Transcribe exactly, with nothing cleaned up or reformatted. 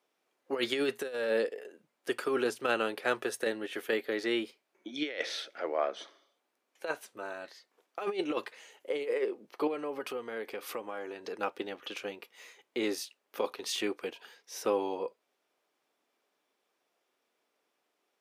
Were you the the coolest man on campus then with your fake I D? Yes, I was. That's mad. I mean, look, uh, going over to America from Ireland and not being able to drink is fucking stupid. So